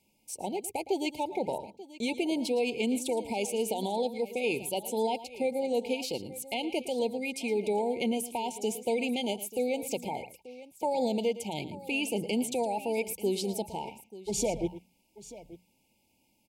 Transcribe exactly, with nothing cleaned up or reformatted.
It's unexpectedly comfortable. You can enjoy in-store prices on all of your faves at select Kroger locations and get delivery to your door in as fast as thirty minutes through Instacart. For a limited time, fees and in-store offer exclusions apply. What's up, bitch? What's up, bitch?